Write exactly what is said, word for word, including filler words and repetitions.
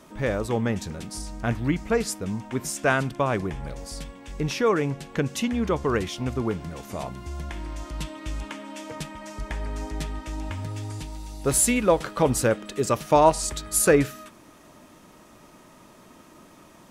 repairs or maintenance and replace them with standby windmills, ensuring continued operation of the windmill farm. The Sealock concept is a fast, safe